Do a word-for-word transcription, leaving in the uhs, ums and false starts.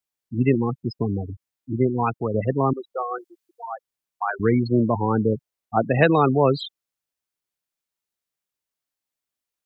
You didn't like this one, Maddie. You didn't like where the headline was going. You didn't like my reasoning behind it. Uh, the headline was,